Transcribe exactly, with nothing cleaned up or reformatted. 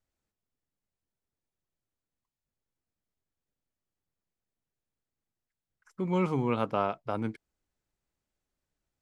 흐물흐물하다 나는